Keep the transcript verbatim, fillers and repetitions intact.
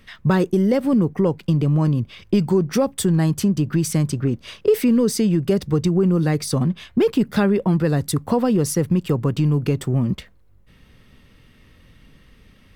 By eleven o'clock in the morning, e go drop to nineteen degrees centigrade. If you know say you get body wey no like sun, make you carry umbrella to cover yourself, make your body no get wound.